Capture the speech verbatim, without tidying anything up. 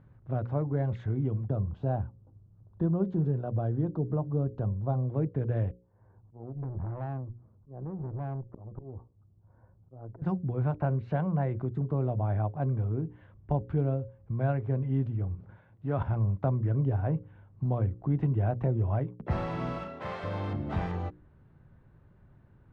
và thói quen sử dụng cần sa. Tiếp nối chương trình là bài viết của blogger Trần Văn với tựa đề Vụ Bình Hà Lan, nhà nước Việt Nam chọn thua. Và kết thúc buổi phát thanh sáng nay của chúng tôi là bài học Anh ngữ Popular American Idiom do Hằng Tâm dẫn giải. Mời quý thính giả theo dõi.